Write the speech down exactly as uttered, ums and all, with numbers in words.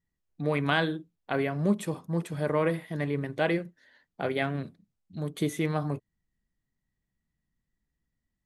muy mal, había muchos, muchos errores en el inventario, habían muchísimas,